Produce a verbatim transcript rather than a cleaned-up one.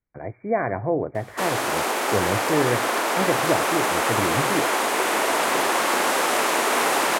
马来西亚，然后我在泰国，我们是挨着比较近，我是邻居。